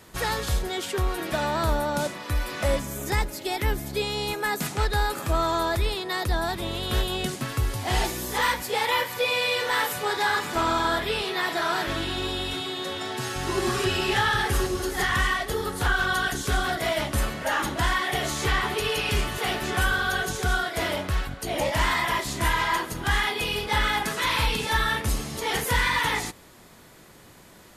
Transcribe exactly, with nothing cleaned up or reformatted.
نشون داد عزت گرفتیم از خدا خاری نداریم، عزت گرفتیم از خدا خاری نداریم. گویا روز عدو تار شده، رهبر شهید تکرار شده، پدرش رفت ولی در میدان پسرش